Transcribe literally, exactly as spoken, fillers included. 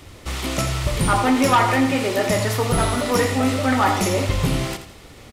आपण जे वाटण केलेलं त्याच्यासोबत आपण थोडे पोळी पण वाटले.